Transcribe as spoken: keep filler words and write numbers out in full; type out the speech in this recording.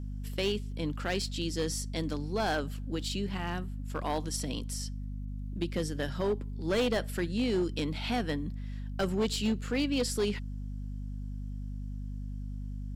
faith in Christ Jesus, and the love which you have for all the saints, because of the hope laid up for you in heaven, of which you previously heard